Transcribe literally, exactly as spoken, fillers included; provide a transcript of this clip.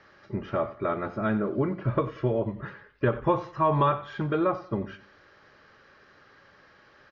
Wissenschaftlern als eine Unterform der posttraumatischen Belastungsstörung